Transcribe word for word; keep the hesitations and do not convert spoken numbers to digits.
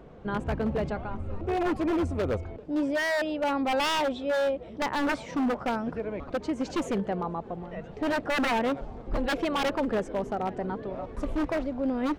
Asta când pleci acasă. Bă, mulțumim să vedeți. Mizerii, ambalaje, da, am luat și un bocanc. Tot ce zici, ce simte mama pământ? Recădare. Când vei fi mare, cum crezi că o să arate natura? Să fie un coș de gunoi.